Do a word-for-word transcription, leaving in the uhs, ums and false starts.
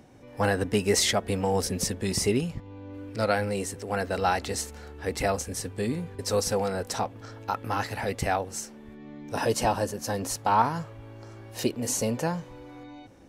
one of the biggest shopping malls in Cebu City. Not only is it one of the largest hotels in Cebu, it's also one of the top upmarket hotels. The hotel has its own spa, fitness centre,